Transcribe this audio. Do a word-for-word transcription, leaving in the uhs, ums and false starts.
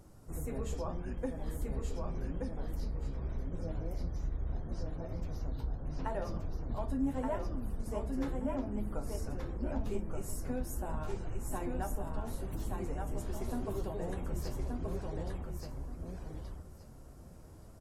C'est vos choix. C'est vos choix. Alors, Anthony Ryan, vous êtes né en Écosse. Est-ce que ça, ça a une importance sur qui vous êtes? Est-ce que c'est important d'être écossais? C'est important d'être écossais.